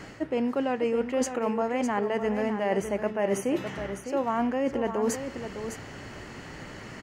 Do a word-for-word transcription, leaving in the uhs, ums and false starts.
பெண்களோட யூட்ரஸ்க்கு ரொம்பவே நல்லதுங்க இந்த சிகப்பரிசி. ஸோ வாங்க இதில் தோசை இதில் தோசை